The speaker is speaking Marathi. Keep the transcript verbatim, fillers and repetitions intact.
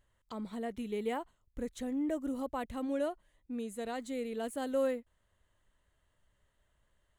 आम्हाला दिलेल्या प्रचंड गृहपाठामुळं मी जरा जेरीलाच आलोय.